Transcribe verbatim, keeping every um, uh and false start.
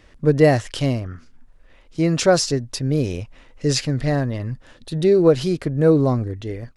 But death came. He entrusted to me, his companion, to do what he could no longer do.